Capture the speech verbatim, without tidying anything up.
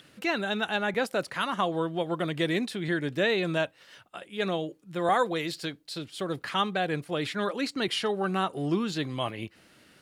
Again, and, and I guess that's kind of how we're what we're going to get into here today, in that, uh, you know, there are ways to, to sort of combat inflation, or at least make sure we're not losing money